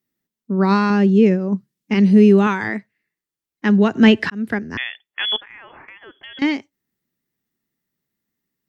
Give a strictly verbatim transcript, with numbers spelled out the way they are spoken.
raw you and who you are and what might come from that.